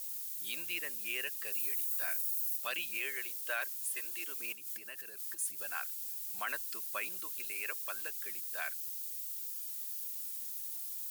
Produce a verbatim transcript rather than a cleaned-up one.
இந்திரன் ஏறக் கரியளித்தார். பரி ஏழளித்தார் செந்திருமேனின் தினகரற்கு சிவனார். மணத்து பைந்துகிலேற பல்லக்களித்தார்.